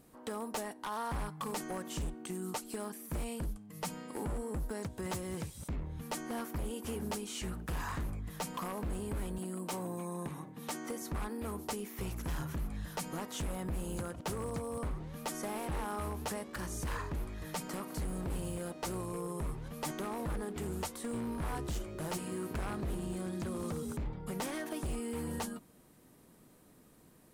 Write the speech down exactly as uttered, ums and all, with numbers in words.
Don't bet I could watch you do your thing. Ooh, baby, love me, give me sugar. Call me when you want. This one no be fake love. Watch me or do. Say out Pekasa. Talk to me or do. I don't wanna do too much, but you got me on look. Whenever you